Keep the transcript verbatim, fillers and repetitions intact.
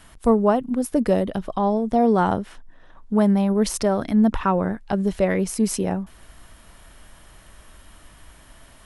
For what was the good of all their love when they were still in the power of the fairy Soussio?